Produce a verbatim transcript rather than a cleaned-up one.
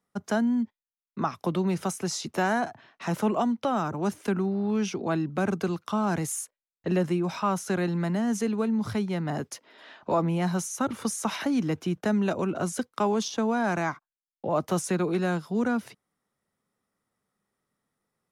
مع قدوم فصل الشتاء، حيث الأمطار والثلوج والبرد القارس الذي يحاصر المنازل والمخيمات، ومياه الصرف الصحي التي تملأ الأزقة والشوارع وتصل إلى غرف